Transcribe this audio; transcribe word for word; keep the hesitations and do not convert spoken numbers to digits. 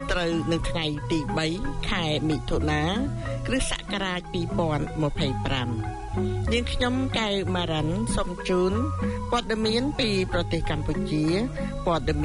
ត្រូវនៅថ្ងៃទី3ខែមិថុនាគ្រិស្តសករាជពីរពាន់ម្ភៃប្រាំយើងខ្ញុំកៅម៉ារ៉ាន់សូមជូនព័ត៌មានពីប្រទេសកម្ពុជាព័ត៌មាន